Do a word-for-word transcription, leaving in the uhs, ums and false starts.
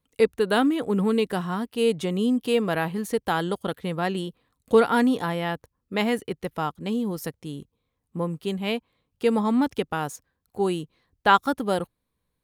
ابتدا میں انہوں نے کہا کہ جنین کے مراحل سے تعلق رکھنے والی قرآنی آیات محض اتفاق نہیں ہو سکتی، ممکن ہے کہ محمد کے پاس کوئی طاقتور